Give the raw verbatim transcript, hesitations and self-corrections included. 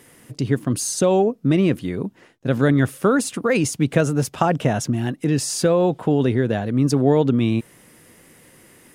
To hear from so many of you that have run your first race because of this podcast, man. It is so cool to hear that. It means the world to me.